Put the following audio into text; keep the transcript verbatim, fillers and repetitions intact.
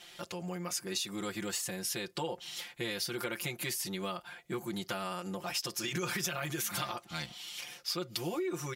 だと思いますが、石黒博先生と、えー、それから研究室にはよく似たのが一ついるわけじゃないですか。はい、それどういうふう